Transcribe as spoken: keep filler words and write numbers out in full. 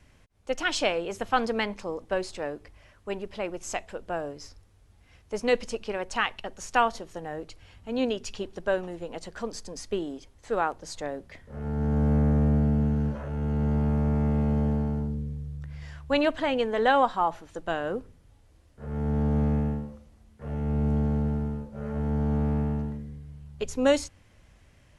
Détaché is the fundamental bow stroke when you play with separate bows. There's no particular attack at the start of the note, and you need to keep the bow moving at a constant speed throughout the stroke. When you're playing in the lower half of the bow, it's most